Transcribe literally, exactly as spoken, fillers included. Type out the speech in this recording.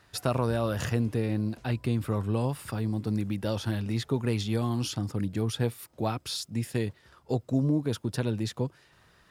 Está rodeado de gente en I Came For Love, hay un montón de invitados en el disco, Grace Jones, Anthony Joseph, Quabs, dice Okumu que escuchar el disco